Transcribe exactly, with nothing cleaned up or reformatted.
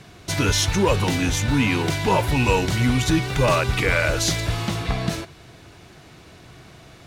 The Struggle is Real Buffalo Music Podcast.